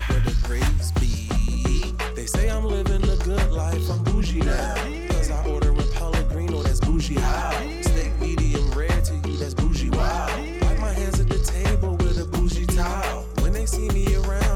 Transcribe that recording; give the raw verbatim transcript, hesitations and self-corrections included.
where the praise be. They say I'm living a good life, I'm bougie now. Cause I order a Pellegrino, that's bougie how. Steak medium rare to you, that's bougie wow. Wipe my hands at the table with a bougie towel. When they see me around,